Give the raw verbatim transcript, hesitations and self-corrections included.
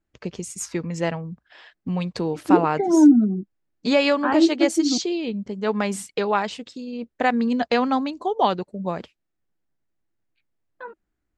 época que esses filmes eram muito falados. Então, E aí eu nunca aí, tipo cheguei a assim, assistir, entendeu? Mas eu acho que, pra mim, eu não me incomodo com gore.